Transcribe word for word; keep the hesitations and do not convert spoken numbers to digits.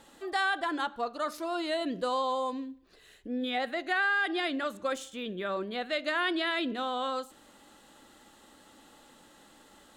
Dada na pogroszu im dom. Nie wyganiaj nos, gościnią, nie wyganiaj nos.